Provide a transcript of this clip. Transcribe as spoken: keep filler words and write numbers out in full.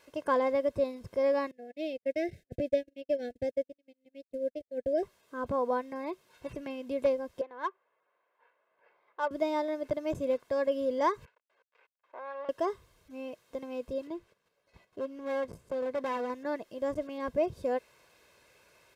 මේකේ කලර් එක චේන්ජ් කරගන්න ඕනේ. ඒකට අපි දැන් මේකේ වම් පැත්තේ තියෙන මෙන්න මේ චූටි කොටුව ආපහු ඔබන්න ඕනේ. ඊට මේ විදිහට එකක් එනවා. අපි දැන් යාළුවනේ මෙතන මේ සිලෙක්ට් එකට ගිහිල්ලා එක මේ එතන මේ තියෙන ඉන්වර්ට්ස් වලට දාගන්න ඕනේ. ඊට පස්සේ මේ අපේ ෂර්ට්